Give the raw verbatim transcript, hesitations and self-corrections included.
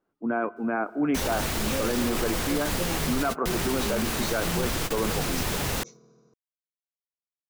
una, una única solemne Eucaristía y una procesión eucarística después, todo en conjunto.